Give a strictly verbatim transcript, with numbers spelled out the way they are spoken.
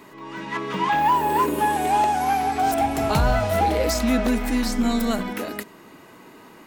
А если бы ты знала, как